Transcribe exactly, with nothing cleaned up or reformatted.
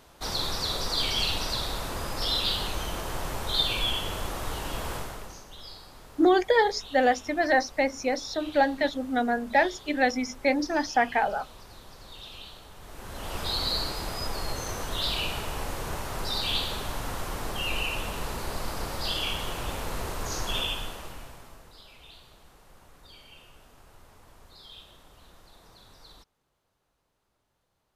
Moltes de les seves espècies són plantes ornamentals i resistents a la secada.